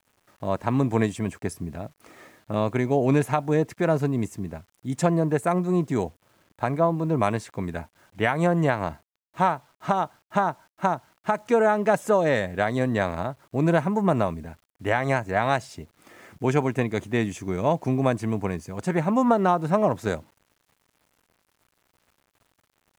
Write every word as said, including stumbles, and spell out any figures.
어, 단문 보내주시면 좋겠습니다. 어, 그리고 오늘 사 부에 특별한 손님 있습니다. 이천 년대 쌍둥이 듀오. 반가운 분들 많으실 겁니다. 량현양아. 하, 하, 하, 하. 학교를 안 갔어에. 량현양아. 오늘은 한 분만 나옵니다. 량아, 량아 씨. 모셔볼 테니까 기대해 주시고요. 궁금한 질문 보내주세요. 어차피 한 분만 나와도 상관없어요.